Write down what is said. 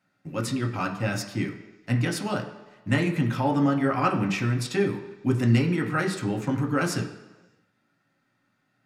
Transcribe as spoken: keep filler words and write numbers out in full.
What's in your podcast queue? And guess what? Now you can call them on your auto insurance too with the Name Your Price tool from Progressive.